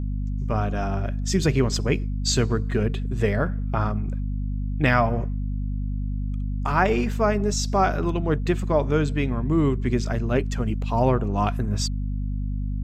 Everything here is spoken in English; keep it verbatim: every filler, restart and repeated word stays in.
but uh, it seems like he wants to wait, so we're good there. Um, now, I find this spot a little more difficult, those being removed, because I like Tony Pollard a lot in this